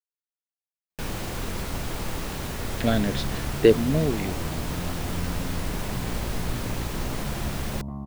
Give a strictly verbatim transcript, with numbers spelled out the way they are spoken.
planets, they move you.